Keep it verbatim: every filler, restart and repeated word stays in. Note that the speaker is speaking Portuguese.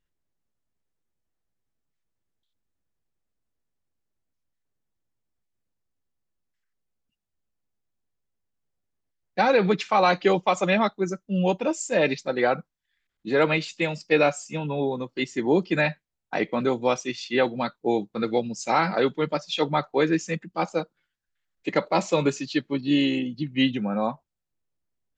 Cara, eu vou te falar que eu faço a mesma coisa com outras séries, tá ligado? Geralmente tem uns pedacinhos no, no Facebook, né? Aí quando eu vou assistir alguma coisa, quando eu vou almoçar, aí eu ponho pra assistir alguma coisa e sempre passa, fica passando esse tipo de, de vídeo, mano, ó.